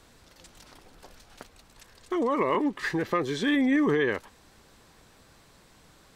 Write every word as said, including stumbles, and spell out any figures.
Oh, hello. I fancy seeing you here.